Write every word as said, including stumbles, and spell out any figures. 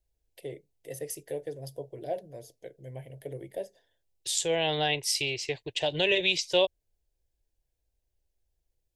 que ese sí creo que es más popular, no sé, pero me imagino que lo ubicas. Sword Art Online, sí, sí he escuchado. No lo he visto.